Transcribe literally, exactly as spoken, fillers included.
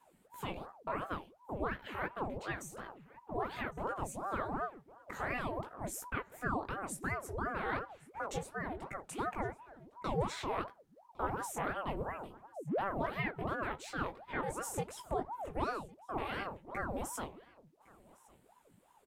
Where are they? What happened to Justin? Why have we this young, kind, respectful, and responsible man who just wanted to go tinker in the shed on a Saturday morning? And what happened in that shed? How does a six foot three man go missing?